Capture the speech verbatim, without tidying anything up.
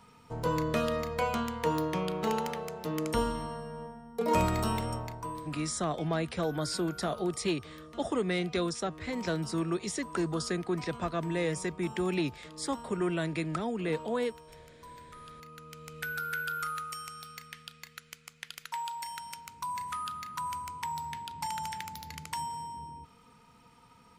Ngisa uMichael Masuta uthi urhulumente usaphendla nzulu isigqibo senkundla ephakamileyo yasePitoli sokhulula ngenqawule owe